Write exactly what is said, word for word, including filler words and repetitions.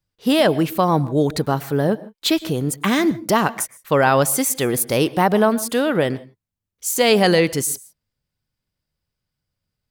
Here we farm water buffalo, chickens and ducks for our sister estate Babylon Sturen. Say hello to